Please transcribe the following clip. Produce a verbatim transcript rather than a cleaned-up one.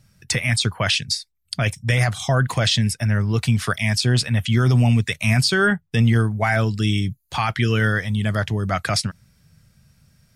to answer questions. Like they have hard questions and they're looking for answers. And if you're the one with the answer, then you're wildly popular and you never have to worry about customers.